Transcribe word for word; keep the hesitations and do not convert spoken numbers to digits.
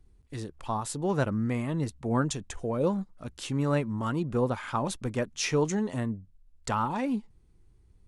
Is it possible that a man is born to toil, accumulate money, build a house, beget children, and die?